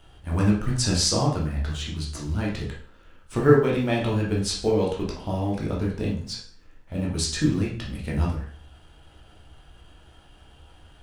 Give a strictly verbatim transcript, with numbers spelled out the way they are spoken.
And when the princess saw the mantle, she was delighted, for her wedding mantle had been spoilt with all the other things, and it was too late to make another.